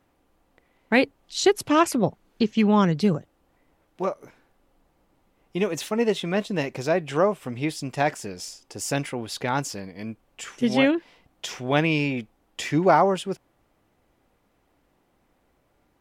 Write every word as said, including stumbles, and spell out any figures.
Right? Shit's possible if you want to do it. Well, you know, it's funny that you mentioned that because I drove from Houston, Texas to central Wisconsin in tw- Did you? twenty-two hours with